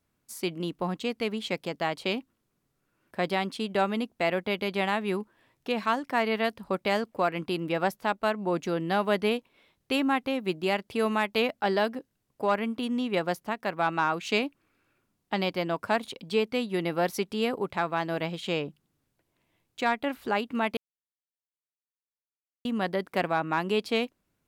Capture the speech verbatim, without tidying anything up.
Sydney પહોંચે તેવી શક્યતા છે. ખજાનચી ડોમિનિક પેરોટેટે જણાવ્યું કે હાલ કાર્યરત હોટેલ ક્વોરન્ટીન વ્યવસ્થા પર બોજો ન વધે તે માટે વિદ્યાર્થીઓ માટે અલગ ક્વોરન્ટીનની વ્યવસ્થા કરવામાં આવશે અને તેનો ખર્ચ જે તે યુનિવર્સિટીએ ઉઠાવવાનો રહેશે. ચાર્ટર ફ્લાઇટ માટે મદદ કરવા માંગે છે